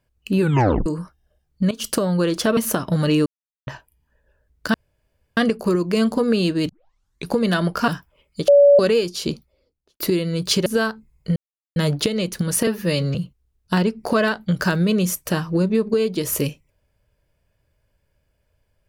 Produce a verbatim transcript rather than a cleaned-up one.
n'ekitongore ky'abaana omuri Uganda kandi kuruga enkumi ibiri ikumi na mukaaga ekitongore eki kitwire nikiraza na Janet Museveni arikukora nka minisita w'ebyobwegyese